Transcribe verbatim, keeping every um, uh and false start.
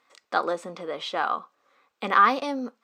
that listen to this show. And I am